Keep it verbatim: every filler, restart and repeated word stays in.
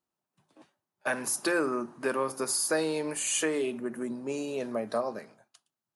And still there was the same shade between me and my darling.